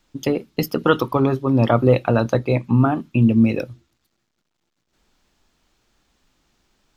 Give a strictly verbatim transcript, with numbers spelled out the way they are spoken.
Este protocolo es vulnerable al ataque Man in the Middle.